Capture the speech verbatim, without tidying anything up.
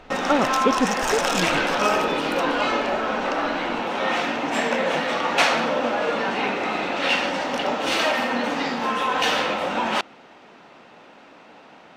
Oh, it's a picnic.